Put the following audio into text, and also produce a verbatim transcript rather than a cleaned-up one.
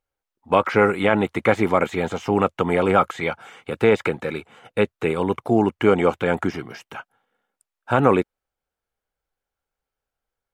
Butcher jännitti käsivarsiensa suunnattomia lihaksia ja teeskenteli, ettei ollut kuullut työnjohtajan kysymystä. Hän oli